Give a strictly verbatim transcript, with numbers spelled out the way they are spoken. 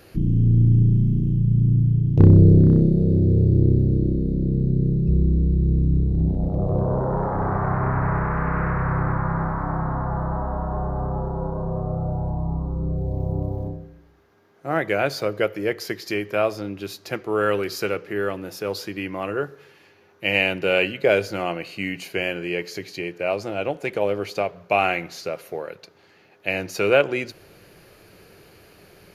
All right, guys, so I've got the X sixty-eight thousand just temporarily set up here on this L C D monitor. And uh, you guys know I'm a huge fan of the X sixty-eight thousand. I don't think I'll ever stop buying stuff for it. And so that leads